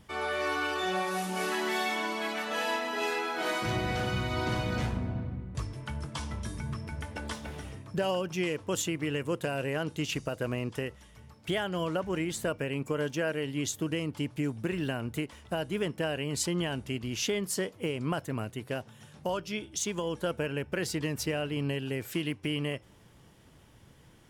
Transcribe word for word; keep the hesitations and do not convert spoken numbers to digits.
Da oggi è possibile votare anticipatamente. Piano laburista per incoraggiare gli studenti più brillanti a diventare insegnanti di scienze e matematica. Oggi si vota per le presidenziali nelle Filippine.